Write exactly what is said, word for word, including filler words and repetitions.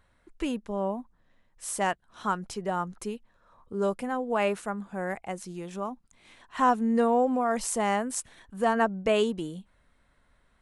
people," said Humpty Dumpty, looking away from her as usual, "have no more sense than a baby."